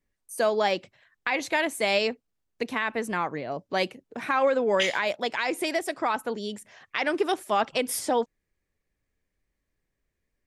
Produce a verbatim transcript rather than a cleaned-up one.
So like, I just gotta say, the cap is not real. Like, how are the Warriors? I like I say this across the leagues. I don't give a fuck. It's so